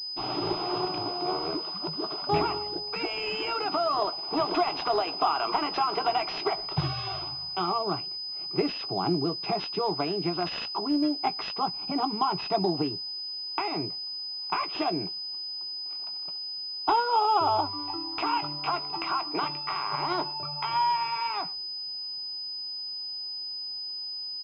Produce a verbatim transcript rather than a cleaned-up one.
Beautiful! We'll dredge the lake bottom, and it's on to the next script. All right. This one will test your range as a screaming extra in a monster movie. And action! Ah! Cut, cut, cut, not ah!